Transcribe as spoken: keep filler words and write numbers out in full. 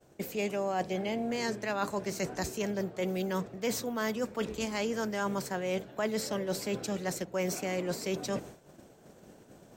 Prefiero atenerme al trabajo que se está haciendo en términos de sumarios, porque es ahí donde vamos a ver cuáles son los hechos, la secuencia de los hechos.